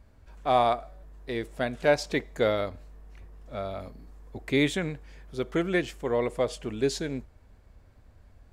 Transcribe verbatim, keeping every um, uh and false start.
Uh, a fantastic uh, uh, occasion. It was a privilege for all of us to listen